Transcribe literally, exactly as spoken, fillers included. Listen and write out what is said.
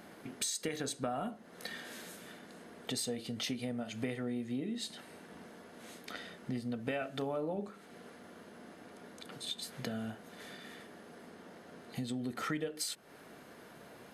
status bar, just so you can check how much battery you've used. There's an about dialogue. It's just uh, has all the credits.